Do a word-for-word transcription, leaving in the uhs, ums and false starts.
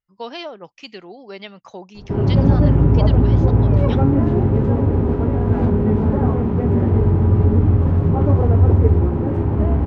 그거 해요, 럭키드로우. 왜냐면 거기 경쟁사는 럭키드로우 했었거든요.